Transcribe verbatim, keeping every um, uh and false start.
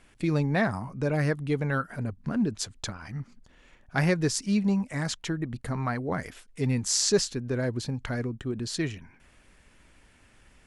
feeling now that I have given her an abundance of time, I have this evening asked her to become my wife and insisted that I was entitled to a decision.